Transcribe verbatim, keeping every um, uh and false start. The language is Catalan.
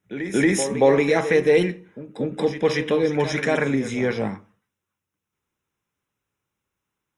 Liszt volia fer d'ell un compositor de música religiosa.